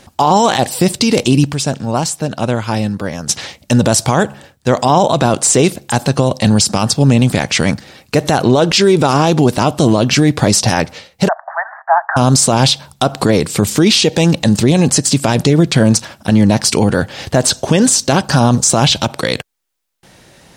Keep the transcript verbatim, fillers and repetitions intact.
All at fifty to eighty percent less than other high-end brands. And the best part? They're all about safe, ethical, and responsible manufacturing. Get that luxury vibe without the luxury price tag. Hit up quince.com slash upgrade for free shipping and three sixty-five day returns on your next order. That's quince.com slash upgrade.